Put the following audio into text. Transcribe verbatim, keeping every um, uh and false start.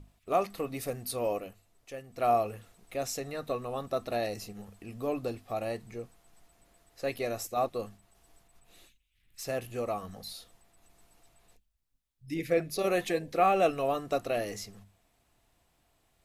L'altro difensore centrale che ha segnato al novantatreesimo il gol del pareggio, sai chi era stato? Sergio Ramos. Difensore centrale al novantatreesimo.